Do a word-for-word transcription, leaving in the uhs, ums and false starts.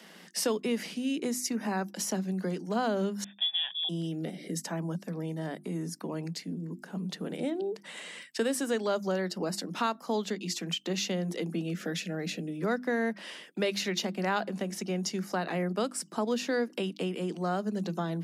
So if he is to have seven great loves, his time with Irina is going to come to an end. So this is a love letter to Western pop culture, Eastern traditions, and being a first-generation New Yorker. Make sure to check it out. And thanks again to Flatiron Books, publisher of eight eight eight Love and the Divine